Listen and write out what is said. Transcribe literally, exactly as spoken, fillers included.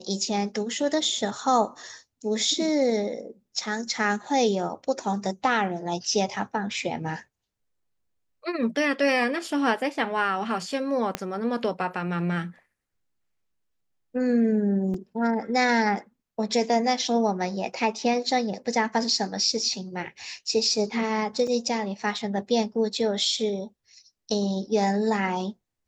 以前读书的时候，不是常常会有不同的大人来接他放学吗？嗯，对啊，对啊，那时候还在想，哇，我好羡慕哦，怎么那么多爸爸妈妈？嗯，那那我觉得那时候我们也太天真，也不知道发生什么事情嘛。其实他最近家里发生的变故就是，诶，原来